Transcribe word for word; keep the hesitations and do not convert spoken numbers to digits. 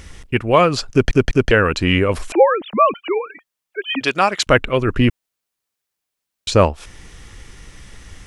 It was the, the, the parity of Florence Mountjoy that she did not expect other people herself.